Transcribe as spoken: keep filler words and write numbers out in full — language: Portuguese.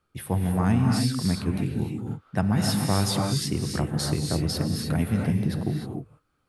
de forma mais, como é que eu digo, da mais fácil possível pra você, pra você não ficar inventando desculpa.